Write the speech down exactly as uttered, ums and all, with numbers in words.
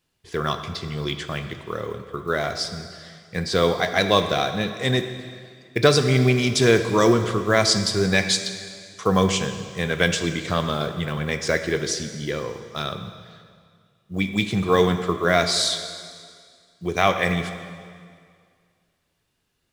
if they're not continually trying to grow and progress. And and so I, I love that. And it, and it it doesn't mean we need to grow and progress into the next promotion and eventually become a you know an executive, a C E O. Um, we we can grow and progress without any